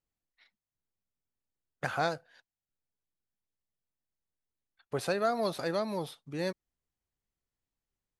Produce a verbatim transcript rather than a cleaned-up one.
Ajá, pues ahí vamos, ahí vamos, bien.